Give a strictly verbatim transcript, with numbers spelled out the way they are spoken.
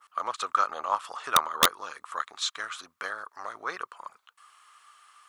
I must have gotten an awful hit on my right leg, for I can scarcely bear my weight upon it.